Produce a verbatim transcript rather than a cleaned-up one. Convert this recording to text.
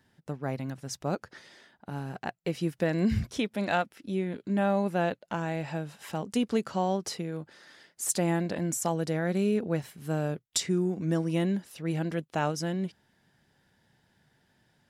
the writing of this book. Uh, if you've been keeping up, you know that I have felt deeply called to stand in solidarity with the two million three hundred thousand